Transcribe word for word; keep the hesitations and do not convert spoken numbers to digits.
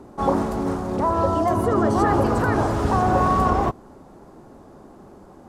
Inazuma Shanti Turtle!